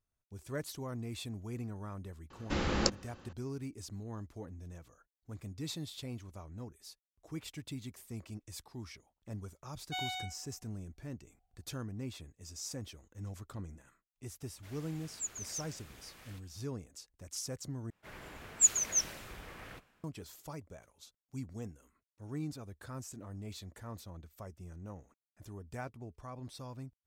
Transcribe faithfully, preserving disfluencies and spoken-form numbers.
With threats to our nation waiting around every corner, adaptability is more important than ever. When conditions change without notice, quick strategic thinking is crucial. And with obstacles consistently impending, determination is essential in overcoming them. It's this willingness, decisiveness, and resilience that sets Marines. We don't just fight battles, we win them. Marines are the constant our nation counts on to fight the unknown. And through adaptable problem solving,